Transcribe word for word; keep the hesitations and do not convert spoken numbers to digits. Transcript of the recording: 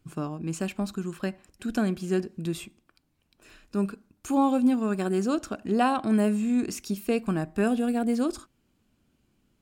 fort, mais ça je pense que je vous ferai tout un épisode dessus. Donc pour en revenir au regard des autres, là on a vu ce qui fait qu'on a peur du regard des autres.